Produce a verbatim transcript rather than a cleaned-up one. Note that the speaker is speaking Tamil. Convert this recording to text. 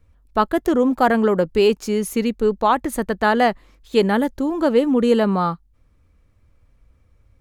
பக்கத்து ரூம்காரங்களோட பேச்சு, சிரிப்பு, பாட்டு சத்தத்தால என்னால தூங்கவே முடியலம்மா.